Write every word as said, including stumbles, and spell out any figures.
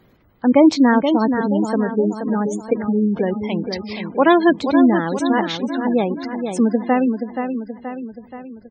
I'm going to now try putting in some of these nice thick moon glow paint. What I'll have to do now is to actually create some of the very, very, very, very, very, very